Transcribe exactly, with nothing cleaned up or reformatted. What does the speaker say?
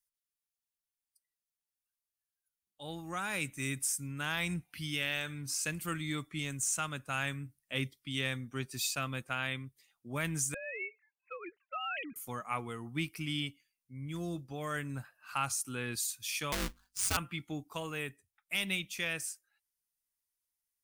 All right, it's nine p m Central European Summer Time, eight p m British Summer Time, Wednesday. So it's time for our weekly Newborn Hustlers show. Some people call it N H S.